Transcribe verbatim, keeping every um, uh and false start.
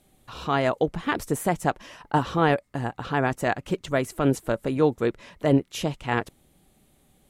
hire, or perhaps to set up a hire, uh, hire out a, a kit to raise funds for, for your group, then check out